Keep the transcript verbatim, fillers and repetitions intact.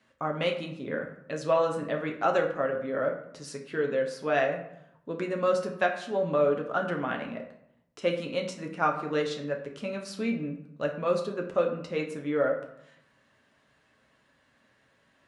are making here, as well as in every other part of Europe, to secure their sway, will be the most effectual mode of undermining it, taking into the calculation that the King of Sweden, like most of the potentates of Europe,